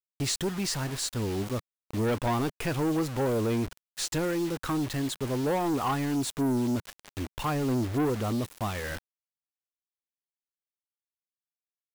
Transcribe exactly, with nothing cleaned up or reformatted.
He stood beside a stove, whereupon a kettle was boiling, stirring the contents with a long iron spoon, and piling wood on the fire.